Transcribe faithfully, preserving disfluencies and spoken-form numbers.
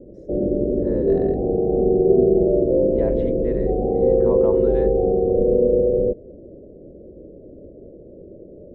Ee, gerçekleri, e, kavramları